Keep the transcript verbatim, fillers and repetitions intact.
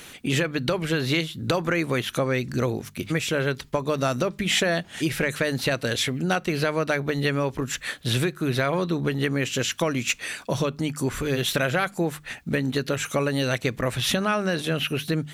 i żeby dobrze zjeść dobrej wojskowej grochówki. Myślę, że to pogoda dopisze i frekwencja też. Na tych zawodach będziemy oprócz zwykłych zawodów, będziemy jeszcze szkolić ochotników, strażaków. Będzie to szkolenie takie profesjonalne, w związku z tym